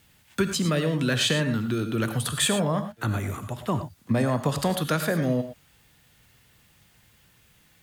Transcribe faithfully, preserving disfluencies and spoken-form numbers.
petit maillon de la chaîne de, de la construction. Hein. Un maillon important. Maillon important, tout à fait, mais on...